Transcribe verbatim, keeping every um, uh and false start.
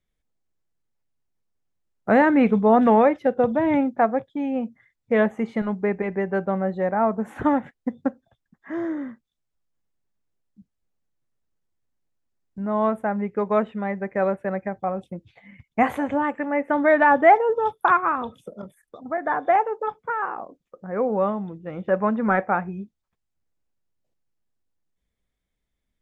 Oi, amigo, boa noite. Eu tô bem. Tava aqui eu assistindo o B B B da Dona Geralda, sabe? Nossa, amigo, eu gosto mais daquela cena que ela fala assim: essas lágrimas são verdadeiras ou falsas? São verdadeiras ou falsas? Eu amo, gente. É bom demais pra rir.